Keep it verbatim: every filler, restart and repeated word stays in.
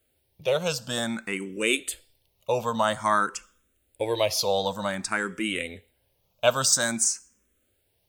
There has been a weight over my heart, over my soul, over my entire being, ever since